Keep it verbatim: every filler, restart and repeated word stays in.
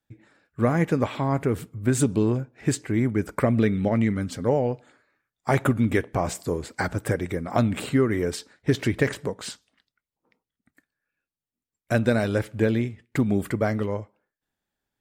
right in the heart of visible history with crumbling monuments and all, I couldn't get past those apathetic and uncurious history textbooks. And then I left Delhi to move to Bangalore.